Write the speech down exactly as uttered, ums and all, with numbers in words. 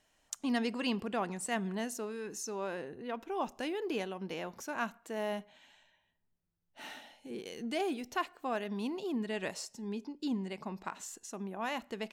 innan vi går in på dagens ämne så, så jag pratar ju en del om det också, att eh, det är ju tack vare min inre röst, min inre kompass som jag äter